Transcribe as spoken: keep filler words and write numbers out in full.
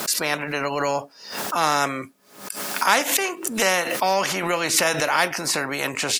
expanded it a little. Um, I think that all he really said that I'd consider to be interesting